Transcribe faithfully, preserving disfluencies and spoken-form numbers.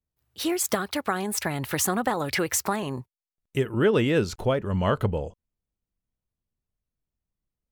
Here's Doctor Brian Strand for Sonobello to explain. It really is quite remarkable.